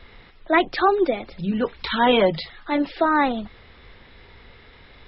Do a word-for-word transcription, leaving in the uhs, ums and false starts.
Like Tom did. You look tired. I'm fine.